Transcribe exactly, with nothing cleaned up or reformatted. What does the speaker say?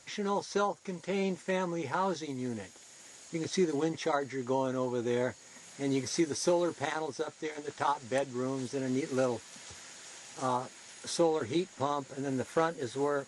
Traditional self-contained family housing unit. You can see the wind charger going over there, and you can see the solar panels up there in the top bedrooms and a neat little uh, solar heat pump, and then the front is where